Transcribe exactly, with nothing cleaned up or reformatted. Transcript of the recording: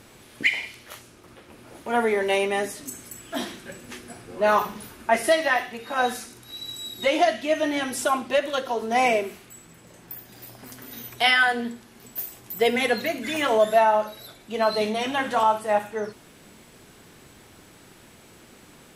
whatever your name is. Now, I say that because they had given him some biblical name, and they made a big deal about, you know, they named their dogs after